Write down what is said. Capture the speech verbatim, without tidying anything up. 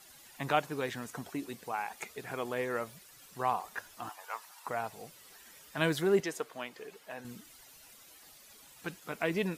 and got to the glacier and it was completely black. It had a layer of rock on it, of gravel. And I was really disappointed. And but but I didn't